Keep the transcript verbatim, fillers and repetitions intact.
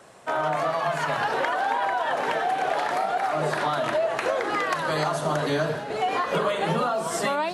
awesome. That was fun. Anybody else want to do it? Wait, who else sings?